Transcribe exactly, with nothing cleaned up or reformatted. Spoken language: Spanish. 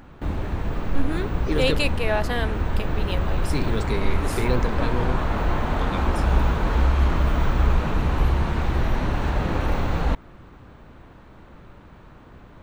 Uh-huh. Y los y que, que, que vayan que viniendo. Ahí. Sí, y los que, los que llegan temprano.